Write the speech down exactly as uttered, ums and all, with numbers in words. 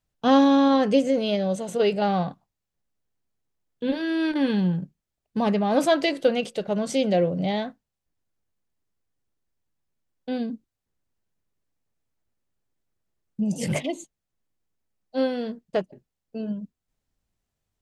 ああ、ディズニーへのお誘いが。うーん。まあでも、あのさんと行くとね、きっと楽しいんだろうね。うん。難しい。うん。だって、うん。